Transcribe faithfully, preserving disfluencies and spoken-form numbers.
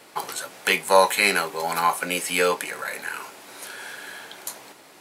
Oh, there's a big volcano going off in Ethiopia right now.